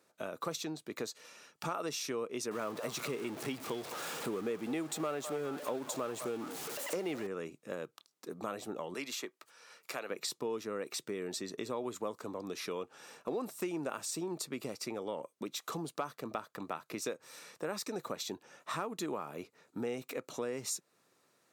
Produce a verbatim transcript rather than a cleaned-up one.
uh, questions, because part of this show is around educating people who are maybe new to management, old to management, any really uh, management or leadership kind of exposure or experiences is always welcome on the show. And one theme that I seem to be getting a lot, which comes back and back and back, is that they're asking the question, how do I make a place